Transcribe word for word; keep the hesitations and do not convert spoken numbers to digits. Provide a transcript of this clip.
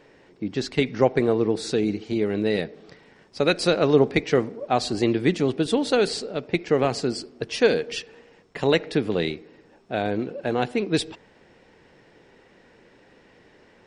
You just keep dropping a little seed here and there. So that's a, a little picture of us as individuals, but it's also a, a picture of us as a church, collectively. And, and I think this...